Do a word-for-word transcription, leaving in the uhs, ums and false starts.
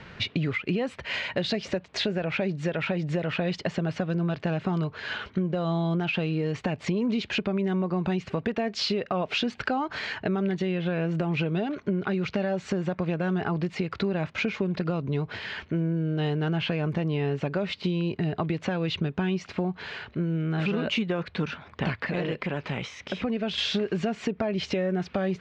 już jest. sześćset trzy zero sześć zero sześć zero sześć, es em esowy numer telefonu do naszej stacji. Dziś, przypominam, mogą Państwo pytać o wszystko. Mam nadzieję, że zdążymy. A już teraz zapowiadamy audycję, która w przyszłym tygodniu na naszej antenie zagości. Obiecałyśmy Państwu, że... Wróci doktor. Tak, tak, Eryk Ratajski. Ponieważ zasypaliście nas Państwo